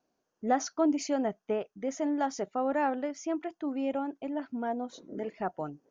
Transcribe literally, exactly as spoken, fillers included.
Las condiciones de desenlace favorable siempre estuvieron en las manos del Japón.